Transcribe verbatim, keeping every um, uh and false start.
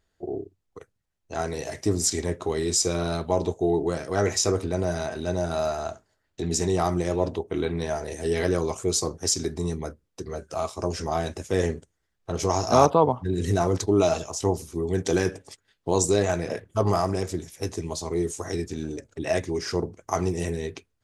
و- يعني اكتيفيتيز هناك كويسه برضك، و- واعمل حسابك اللي انا اللي انا الميزانيه عامله ايه برضك، لان يعني هي غاليه ولا رخيصه، بحيث ان الدنيا ما ت- ما تخربش معايا، انت فاهم. انا مش راح اه أع- طبعا. اللي انا عملت كله اصرفه في يومين ثلاثه. خلاص ده يعني، طب ما عامله ايه في في حته المصاريف وحته ال- الاكل والشرب، عاملين ايه هناك؟